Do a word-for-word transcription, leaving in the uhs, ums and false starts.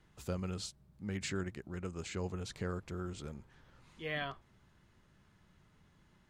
feminists made sure to get rid of the chauvinist characters and yeah.